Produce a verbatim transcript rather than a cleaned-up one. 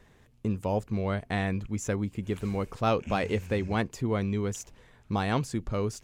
involved more, and we said we could give them more clout by if they went to our newest Mayamsu post,